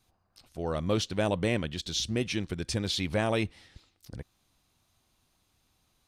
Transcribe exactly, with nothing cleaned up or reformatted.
for uh, most of Alabama, just a smidgen for the Tennessee Valley. And